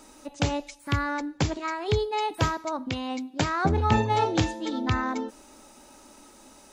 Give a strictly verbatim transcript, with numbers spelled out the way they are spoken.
Przeczam krainę zapomnień, ja w rolę myśli mam.